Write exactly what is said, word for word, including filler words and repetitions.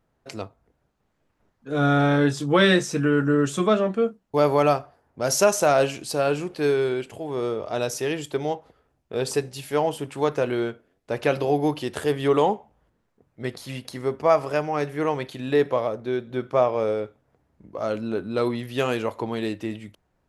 là. Euh, ouais, c'est le, le sauvage un peu. Ouais, voilà. Bah ça, ça, aj- ça ajoute, euh, je trouve, euh, à la série, justement, euh, cette différence où tu vois, t'as le, t'as Khal Drogo qui est très violent, mais qui, qui veut pas vraiment être violent, mais qui l'est par, de, de par euh, bah, l- là où il vient et genre comment il a été éduqué.